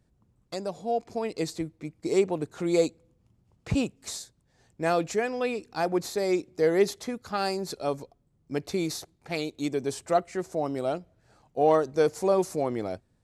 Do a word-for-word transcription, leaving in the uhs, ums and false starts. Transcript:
And the whole point is to be able to create peaks. Now, generally, I would say there is two kinds of Matisse paint, either the structure formula or the flow formula.